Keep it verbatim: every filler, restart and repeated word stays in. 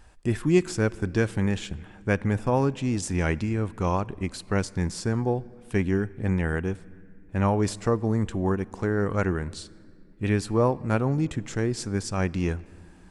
If we accept the definition that mythology is the idea of God expressed in symbol, figure, and narrative, and always struggling toward a clearer utterance, it is well not only to trace this idea,